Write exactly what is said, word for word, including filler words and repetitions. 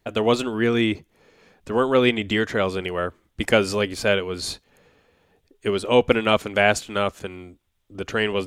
there wasn't really, there weren't really any deer trails anywhere because, like you said, it was, it was open enough and vast enough, and the terrain was